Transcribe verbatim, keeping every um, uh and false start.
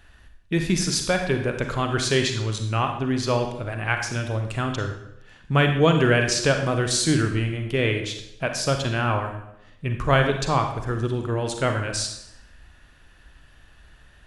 If he suspected that the conversation was not the result of an accidental encounter, might wonder at his stepmother's suitor being engaged, at such an hour, in private talk with her little girl's governess,